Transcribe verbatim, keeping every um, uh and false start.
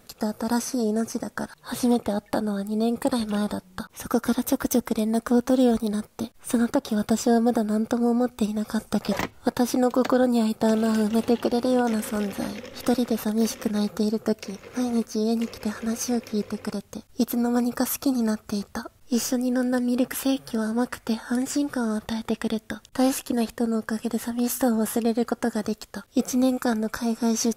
きっと新しい命だから。初めて会ったのはにねんくらい前だった。そこからちょくちょく連絡を取るようになって、その時私はまだ何とも思っていなかったけど、私の心に開いた穴を埋めてくれるような存在。一人で寂しく泣いている時、毎日家に来て話を聞いてくれて、いつの間にか好きになっていた。一緒に飲んだミルクセーキは甘くて安心感を与えてくれた。大好きな人のおかげで寂しさを忘れることができた。一年間の海外出